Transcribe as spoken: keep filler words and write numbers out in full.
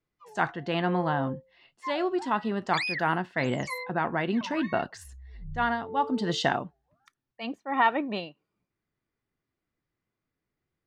It's Doctor Dana Malone. Today we'll be talking with Doctor Donna Freitas about writing trade books. Donna, welcome to the show. Thanks for having me.